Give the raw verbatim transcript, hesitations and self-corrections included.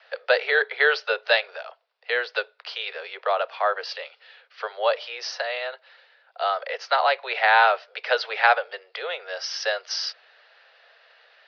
But here, here's the thing, though. Here's the key, though. You brought up harvesting. From what he's saying, um, it's not like we have, because we haven't been doing this since